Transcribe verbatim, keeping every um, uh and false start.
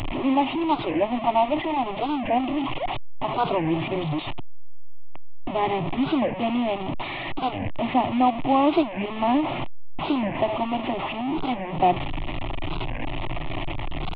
Imagínate, los empanadores se elaboran tan ricos a cuatro mil euros. Baratísimo, ya miren. Bueno, o sea, no puedo seguir más sin esta conversación preguntar.